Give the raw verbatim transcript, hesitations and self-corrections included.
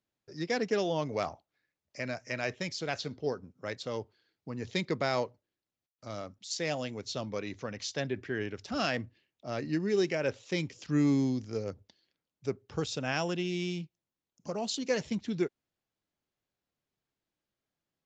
you got to get along well. And, uh, and I think so that's important, right? So when you think about uh, sailing with somebody for an extended period of time, uh, you really got to think through the, the personality, but also you got to think through the